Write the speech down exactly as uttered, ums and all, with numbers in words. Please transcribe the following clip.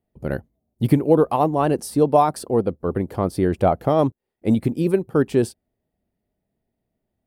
opener. You can order online at Sealbox or the bourbon concierge dot com, and you can even purchase